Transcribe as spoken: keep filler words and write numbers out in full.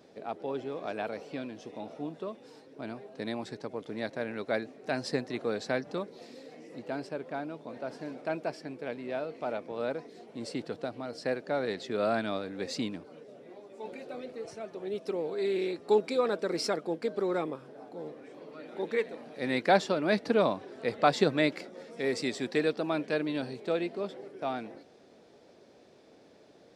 Apoyo a la región en su conjunto. Bueno, tenemos esta oportunidad de estar en un local tan céntrico de Salto y tan cercano, con tanta centralidad para poder, insisto, estar más cerca del ciudadano, del vecino. Concretamente en Salto, ministro, eh, ¿con qué van a aterrizar? ¿Con qué programa? ¿Con, concreto? En el caso nuestro, espacios M E C, es decir, si usted lo toma en términos históricos, estaban